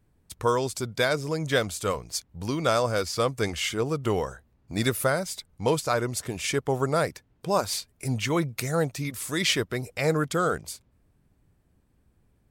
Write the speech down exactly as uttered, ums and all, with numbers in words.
Pearls to dazzling gemstones, Blue Nile has something she'll adore. Need it fast? Most items can ship overnight. Plus, enjoy guaranteed free shipping and returns.